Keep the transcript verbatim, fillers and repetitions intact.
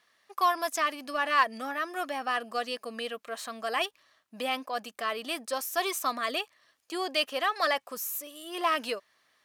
कर्मचारीद्वारा नराम्रो व्यवहार गरिएको मेरो प्रसङ्गलाई ब्याङ्क अधिकारीले जसरी सम्हाले त्यो देखेर मलाई खुसी लाग्यो।